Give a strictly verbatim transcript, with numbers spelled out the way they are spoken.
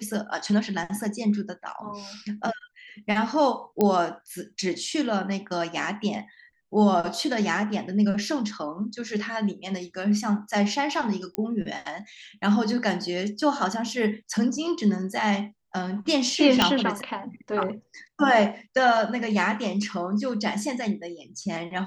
色，呃，全都是蓝色建筑的岛。哦、呃，然后我只只去了那个雅典。我去了雅典的那个圣城，就是它里面的一个像在山上的一个公园，然后就感觉就好像是曾经只能在嗯、呃、电视上或者看对对的那个雅典城就展现在你的眼前，然后